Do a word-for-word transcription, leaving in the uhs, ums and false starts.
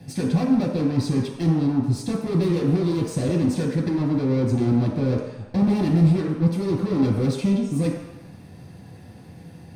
start talking about their research, and then the stuff where they get really excited and start tripping over the words, and I'm like, they're like, oh man, and then here, what's really cool, and their voice changes, it's like,